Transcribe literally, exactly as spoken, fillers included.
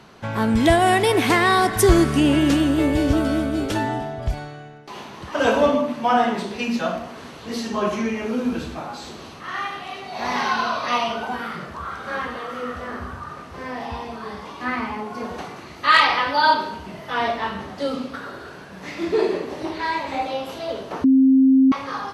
I'm learning how to give. Hello everyone, my name is Peter. This is my junior movers class. I am Duke. Hi, my name is Lee.